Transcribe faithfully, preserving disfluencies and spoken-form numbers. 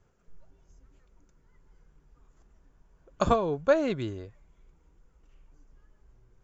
oh baby